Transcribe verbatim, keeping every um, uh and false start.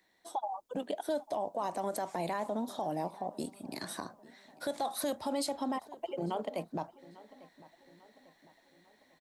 ขอทุกอย่างคือต่อกว่าตองจะไปได้ต้องต้องขอแล้วขออีกอย่างเงี้ยค่ะคือต่อคือพ่อไม่ใช่พ่อแม่ขอไปเมืองนอกแต่เด็กแบบ